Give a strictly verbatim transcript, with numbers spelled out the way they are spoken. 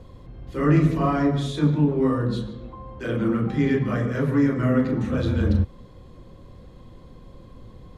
thirty-five simple words that have been repeated by every American president